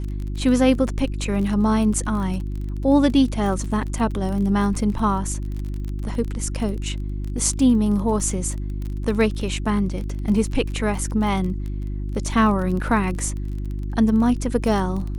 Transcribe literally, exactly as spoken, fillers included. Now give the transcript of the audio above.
she was able to picture in her mind's eye all the details of that tableau in the mountain pass, the hopeless coach, the steaming horses, the rakish bandit and his picturesque men, the towering crags, and the mite of a girl